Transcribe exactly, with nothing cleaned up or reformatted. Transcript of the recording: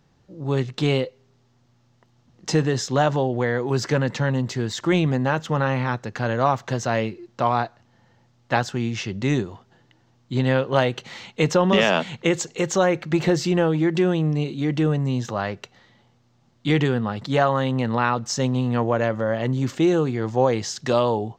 would get to this level where it was going to turn into a scream. And that's when I had to cut it off, because I thought that's what you should do. You know, like it's almost, yeah. it's, it's like, because, you know, you're doing the, you're doing these like, you're doing like yelling and loud singing or whatever, and you feel your voice go